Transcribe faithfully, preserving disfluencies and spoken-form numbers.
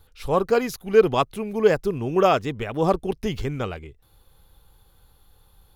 সরকারি স্কুলের বাথরুমগুলো এত নোংরা যে ব্যবহার করতেই ঘেন্না লাগে।